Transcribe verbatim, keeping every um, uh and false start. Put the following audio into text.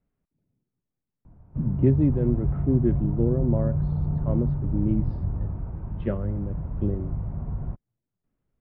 Gizzy then recruited Laura Marks, Thomas McNeice and Jie McGlynn.